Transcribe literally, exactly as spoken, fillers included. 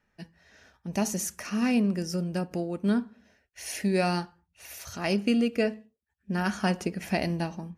Und das ist kein gesunder Boden für freiwillige, nachhaltige Veränderung.